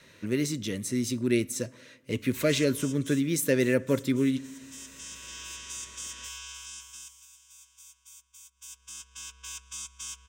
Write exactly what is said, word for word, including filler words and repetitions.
per esigenze di sicurezza. È più facile dal suo punto di vista avere rapporti politici